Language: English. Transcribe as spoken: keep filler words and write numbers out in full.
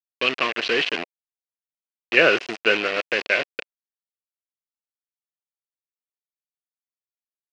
fun conversation. Yeah, this has been uh, fantastic.